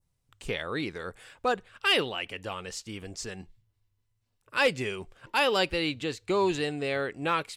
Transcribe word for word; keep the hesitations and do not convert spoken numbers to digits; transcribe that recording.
care either, but I like Adonis Stevenson. I do. I like that he just goes in there, knocks